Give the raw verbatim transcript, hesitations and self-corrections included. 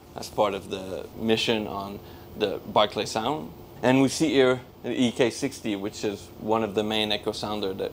as part of the mission on the Barclay Sound. And we see here the E K sixty, which is one of the main echo sounder that